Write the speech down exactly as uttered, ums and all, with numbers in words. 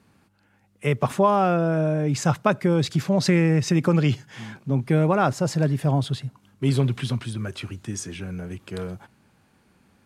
Et parfois, euh, ils ne savent pas que ce qu'ils font, c'est, c'est des conneries. Mmh. Donc euh, voilà, ça, c'est la différence aussi. Mais ils ont de plus en plus de maturité, ces jeunes, avec... Euh...